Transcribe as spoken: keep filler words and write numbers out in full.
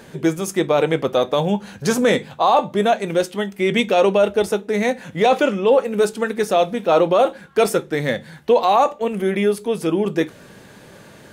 Business के बारे में बताता हूं जिसमें आप बिना इन्वेस्टमेंट के भी कारोबार कर सकते हैं या फिर लो इन्वेस्टमेंट के साथ भी कारोबार कर सकते हैं। तो आप उन वीडियोस को जरूर देख